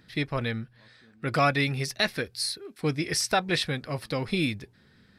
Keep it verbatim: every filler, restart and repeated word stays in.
be upon him regarding his efforts for the establishment of Tawheed